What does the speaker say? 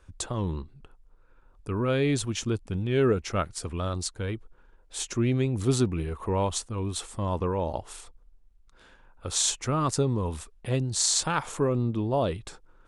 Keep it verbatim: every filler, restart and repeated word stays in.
toned. The rays which lit the nearer tracts of landscape streaming visibly across those farther off. A stratum of ensaffroned light